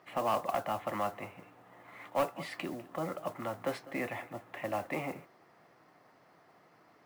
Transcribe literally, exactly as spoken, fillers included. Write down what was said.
सवाब अता फरमाते हैं और इसके ऊपर अपना दस्ते रहमत फैलाते हैं।